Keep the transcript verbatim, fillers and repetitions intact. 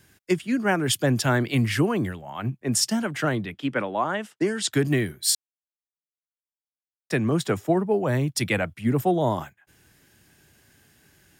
If you'd rather spend time enjoying your lawn instead of trying to keep it alive, there's good news. And most affordable way to get a beautiful lawn.